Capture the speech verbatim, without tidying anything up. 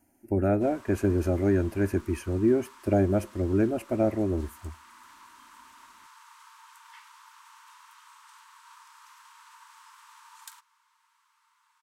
La temporada, que se desarrolla en trece episodios, trae más problemas para Rodolfo.